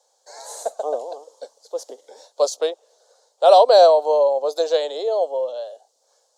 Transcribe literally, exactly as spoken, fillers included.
Ah non, hein. C'est pas si pire. Pas si pire. Non, non, mais on va, on va se déjeuner, on va... Euh...